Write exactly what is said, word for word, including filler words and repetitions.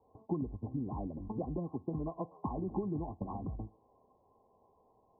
كل فصائل العالم دي عندها فستان منقط عليه كل نوع في العالم.